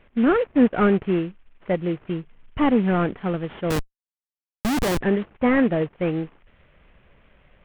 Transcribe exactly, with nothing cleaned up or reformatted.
"Nonsense, Auntie," said Lucy, patting her Aunt Tulliver's shoulder. "You don't understand those things."